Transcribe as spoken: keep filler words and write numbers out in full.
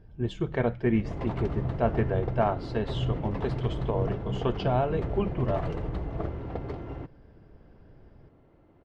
Le sue caratteristiche dettate da età, sesso, contesto storico, sociale, culturale.